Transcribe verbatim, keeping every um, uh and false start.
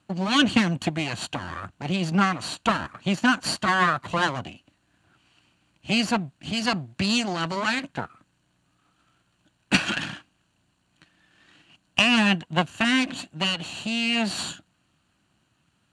want him to be a star, but he's not a star. He's not star quality. He's a, he's a B-level actor. And the fact that he's